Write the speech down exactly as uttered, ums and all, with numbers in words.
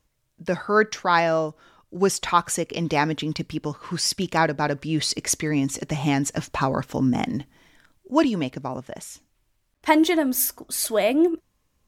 the Heard trial was toxic and damaging to people who speak out about abuse experienced at the hands of powerful men. What do you make of all of this? Pendulum swing.